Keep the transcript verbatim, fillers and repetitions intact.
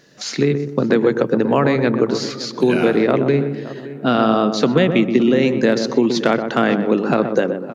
sleep when they wake up in the morning and go to s- school very early. Uh, so maybe delaying their school start time will help them.